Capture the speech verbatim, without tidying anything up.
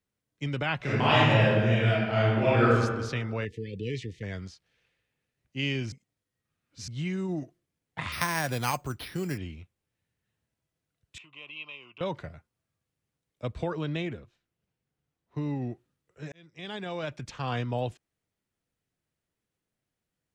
in the back of my head, and I wonder if it's the same way for all Blazer fans, is you had an opportunity to get Ime Udoka, a Portland native, who, and, and I know at the time all